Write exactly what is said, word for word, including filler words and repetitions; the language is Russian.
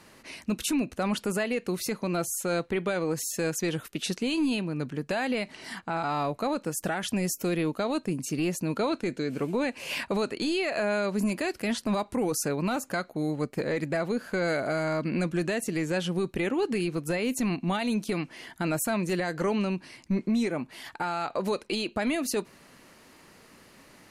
Ну почему? Потому что за лето у всех у нас прибавилось свежих впечатлений, мы наблюдали, а у кого-то страшные истории, у кого-то интересные, у кого-то и то, и другое. Вот. И возникают, конечно, вопросы у нас, как у вот рядовых наблюдателей за живой природой и вот за этим маленьким, а на самом деле огромным миром. Вот. И помимо всего